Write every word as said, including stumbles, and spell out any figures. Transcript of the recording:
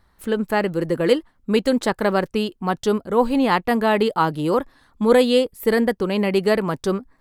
Filmfare விருதுகளில் மிதுன் சக்ரவர்த்தி மற்றும் ரோஹினி ஹட்டாங்கடி ஆகியோர் முறையே சிறந்த துணை நடிகர் மற்றும்